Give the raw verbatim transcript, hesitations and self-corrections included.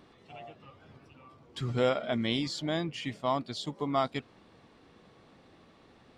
To her amazement, she found the supermarket